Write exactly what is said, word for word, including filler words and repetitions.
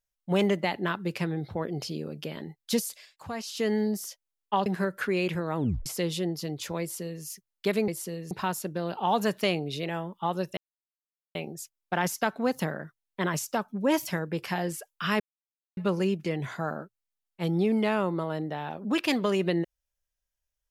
When did that not become important to you again? Just questions, letting her create her own decisions and choices, giving choices, possibility, all the things, you know, all the th- things. But I stuck with her, and I stuck with her because I believed in her. And you know, Melinda, we can believe in